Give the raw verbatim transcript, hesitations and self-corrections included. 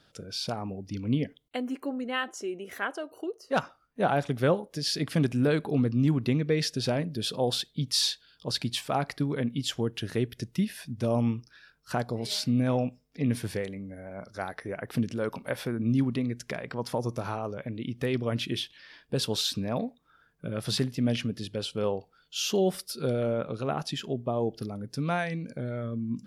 uh, samen op die manier. En die combinatie, die gaat ook goed? Ja, ja eigenlijk wel. Het is, ik vind het leuk om met nieuwe dingen bezig te zijn. Dus als, iets, als ik iets vaak doe en iets wordt repetitief, dan ga ik al snel in de verveling uh, raken. Ja, ik vind het leuk om even nieuwe dingen te kijken. Wat valt er te halen? En de I T-branche is best wel snel. Uh, facility management is best wel soft. Uh, relaties opbouwen op de lange termijn. Um,